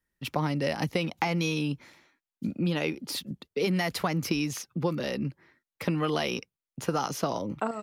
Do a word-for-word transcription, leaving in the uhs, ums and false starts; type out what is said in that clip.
behind it. I think any, you know, in their twenties woman can relate to that song. Oh,